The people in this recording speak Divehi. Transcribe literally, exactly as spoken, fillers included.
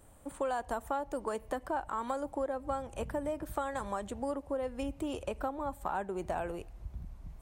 ފުޅާ ތަފާތު ގޮތްތަކަށް ޢަމަލުކުރައްވަން އެކަލޭގެފާނަށް މަޖުބޫރު ކުރެއްވީތީ އެކަމާ ފާޑު ވިދާޅުވި